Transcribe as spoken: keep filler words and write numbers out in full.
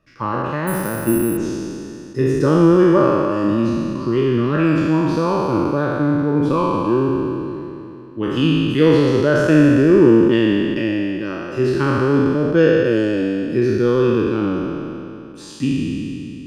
podcast. It's, it's done really well, and he's created an audience for himself and a platform for himself to do what he feels is the best thing to do, and, and uh, his kind of bully pulpit and his ability to kind of speak